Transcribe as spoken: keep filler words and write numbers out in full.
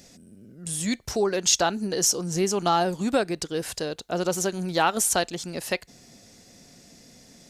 Südpol entstanden ist und saisonal rübergedriftet. Also dass es einen jahreszeitlichen Effekt